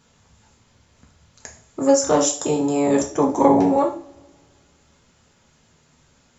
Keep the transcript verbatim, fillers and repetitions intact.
восхождение эртугрула